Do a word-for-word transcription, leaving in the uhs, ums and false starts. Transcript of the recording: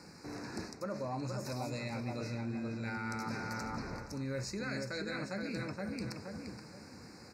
Bueno, pues vamos a hacer la de ámbitos en la universidad, esta que tenemos aquí.